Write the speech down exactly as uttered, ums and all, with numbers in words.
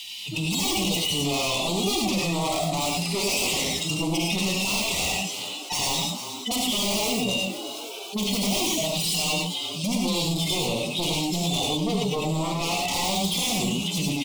If you want to know a little bit more about the creators of the Weekend Podcast, and what's going on with it, in today's episode, you will enjoy getting to know a little bit more about Alan Kennedy.